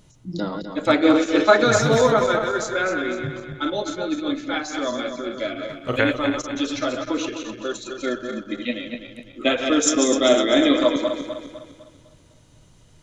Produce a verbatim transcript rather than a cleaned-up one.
No, no. If I go if I go slower on my first battery, I'm ultimately going faster on my third battery. Okay. And if I to just try to push it from first to third from the beginning, that first slower battery, I know how.